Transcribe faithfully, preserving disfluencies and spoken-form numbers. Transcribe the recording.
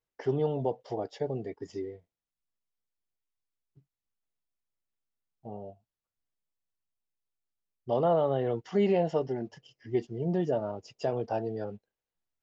금융 버프가 최고인데, 그지? 어, 너나 나나 이런 프리랜서들은 특히 그게 좀 힘들잖아. 직장을 다니면